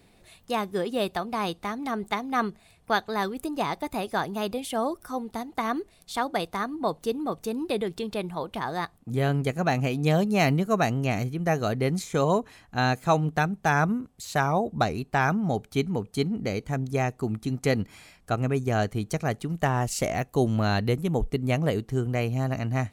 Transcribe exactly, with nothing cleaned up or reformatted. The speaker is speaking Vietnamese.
và gửi về tổng đài tám năm tám năm, hoặc là quý thính giả có thể gọi ngay đến số không tám tám sáu bảy tám một chín một chín để được chương trình hỗ trợ ạ. À. Vâng, và các bạn hãy nhớ nha, nếu các bạn ngại thì chúng ta gọi đến số à, không tám tám sáu bảy tám một chín một chín để tham gia cùng chương trình. Còn ngay bây giờ thì chắc là chúng ta sẽ cùng đến với một tin nhắn lời yêu thương đây ha anh ha.